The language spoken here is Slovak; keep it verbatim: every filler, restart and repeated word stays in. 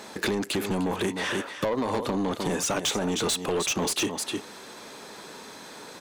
klientky v ňom mohli plnohodnotne začleniť do spoločnosti.